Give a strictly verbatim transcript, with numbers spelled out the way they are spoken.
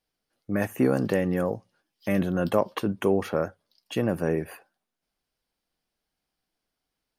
Matthew and Daniel, and an adopted daughter, Genevieve.